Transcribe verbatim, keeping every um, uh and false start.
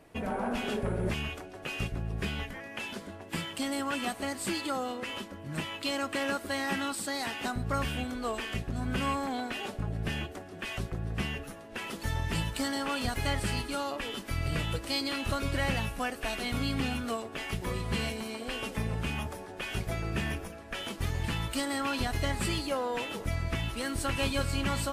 ¿Qué le voy a hacer si yo no quiero que el océano sea tan profundo? No, no. ¿Y qué le voy a hacer si yo en lo pequeño encontré la fuerza de mi mundo? Oye, ¿qué le voy a hacer si yo pienso que yo si no soy